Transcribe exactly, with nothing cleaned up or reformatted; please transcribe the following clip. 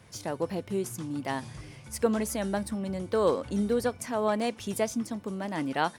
것이라고 발표했습니다. 스코모리스 연방 총리는 또 인도적 차원의 비자 신청뿐만 아니라